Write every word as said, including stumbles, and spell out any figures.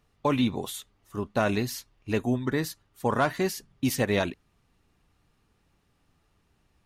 olivos, frutales, legumbres, forrajes y cereales.